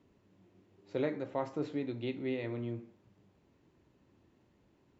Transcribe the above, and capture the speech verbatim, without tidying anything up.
select the fastest way to Gateway Avenue